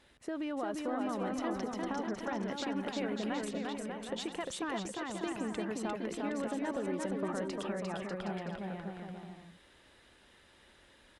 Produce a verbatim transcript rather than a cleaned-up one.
Sylvia was Sylvia for a moment tempted to tell her friend that she would carry the message, but she kept silent, thinking to herself that here was another reason for her to carry out her plan.